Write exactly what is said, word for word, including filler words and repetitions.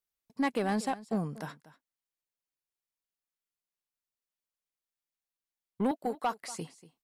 näkevänsä unta. Luku kaksi.